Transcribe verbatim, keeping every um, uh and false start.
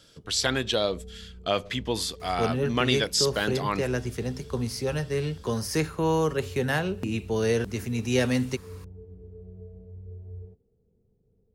The percentage of, of people's uh, money that's spent on a las diferentes comisiones del Consejo Regional y poder definitivamente